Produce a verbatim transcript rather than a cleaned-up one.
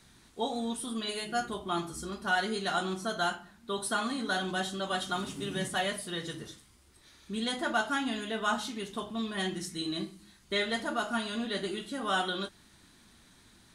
O uğursuz M G K toplantısının tarihiyle anılsa da doksanlı yılların başında başlamış bir vesayet sürecidir. Millete bakan yönüyle vahşi bir toplum mühendisliğinin, devlete bakan yönüyle de ülke varlığını